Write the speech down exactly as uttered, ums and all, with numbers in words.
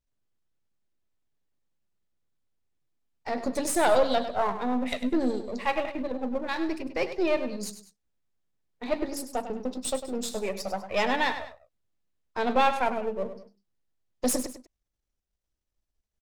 آه، كنت لسه هقول لك، اه انا بحب ال- الحاجه الوحيده اللي بحبها من عند كنتاكي هي الريزو. بحب الريزو بتاع كنتاكي بشكل مش طبيعي بصراحه، يعني انا انا بعرف اعمله برضه. بس